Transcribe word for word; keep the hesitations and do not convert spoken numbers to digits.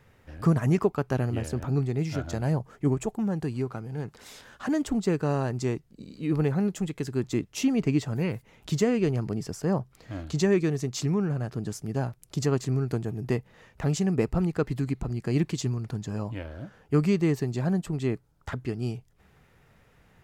그건 아닐 것 같다라는 예. 말씀 방금 전에 해주셨잖아요. 이거 조금만 더 이어가면은 한은 총재가 이제 이번에 한은 총재께서 그 이제 취임이 되기 전에 기자회견이 한 번 있었어요. 예. 기자회견에서는 질문을 하나 던졌습니다. 기자가 질문을 던졌는데 당신은 매파입니까 비둘기파입니까 이렇게 질문을 던져요. 예. 여기에 대해서 이제 한은 총재 답변이